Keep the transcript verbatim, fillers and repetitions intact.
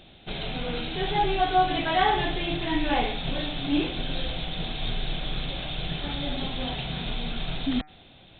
Yo ya tengo todo preparado, lo estoy esperando a él. ¿Sí?